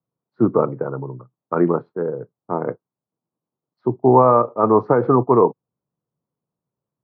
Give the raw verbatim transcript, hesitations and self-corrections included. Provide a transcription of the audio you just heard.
スーパーみたいなものがありまして、はい。そこは、あの、最初の頃